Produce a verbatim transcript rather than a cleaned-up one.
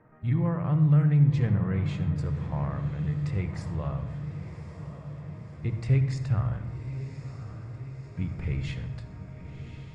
You are unlearning generations of harm, and it takes love. It takes time. Be patient.